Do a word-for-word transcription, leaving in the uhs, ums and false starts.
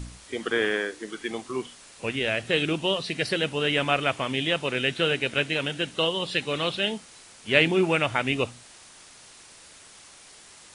siempre, siempre tiene un plus. Oye, a este grupo sí que se le puede llamar la familia por el hecho de que prácticamente todos se conocen y hay muy buenos amigos.